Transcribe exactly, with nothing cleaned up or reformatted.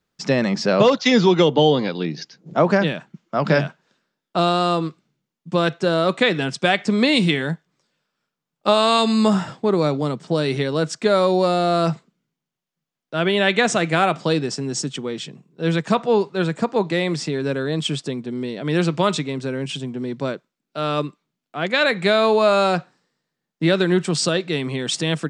standing. So both teams will go bowling at least. Okay. Yeah. Okay. Yeah. Um, but uh, okay, then it's back to me here. Um, what do I want to play here? Let's go. Uh, I mean, I guess I gotta play this in this situation. There's a couple. There's a couple games here that are interesting to me. I mean, there's a bunch of games that are interesting to me, but um, I gotta go. Uh, the other neutral site game here, Stanford.